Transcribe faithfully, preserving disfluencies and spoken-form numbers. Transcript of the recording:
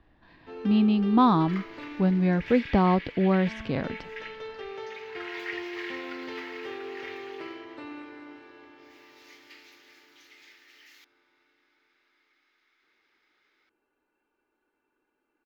meaning mom when we are freaked out or scared.